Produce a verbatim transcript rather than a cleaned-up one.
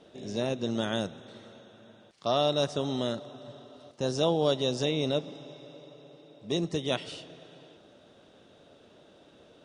زاد المعاد. قال: ثم تزوج زينب بنت جحش